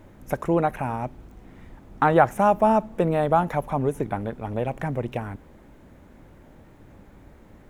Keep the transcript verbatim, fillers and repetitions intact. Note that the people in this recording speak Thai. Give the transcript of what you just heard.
สักครู่นะครับอ่ะอยากทราบว่าเป็นไงบ้างครับความรู้สึกหลังหลังได้รับการบริการ